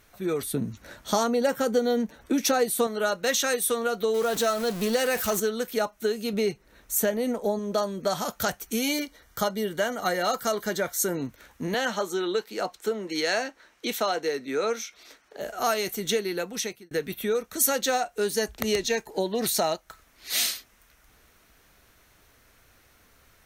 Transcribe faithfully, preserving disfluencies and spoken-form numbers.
yapıyorsun. Hamile kadının üç ay sonra, beş ay sonra doğuracağını bilerek hazırlık yaptığı gibi senin ondan daha kat'i kabirden ayağa kalkacaksın. Ne hazırlık yaptın diye ifade ediyor. E, ayeti celile bu şekilde bitiyor. Kısaca özetleyecek olursak,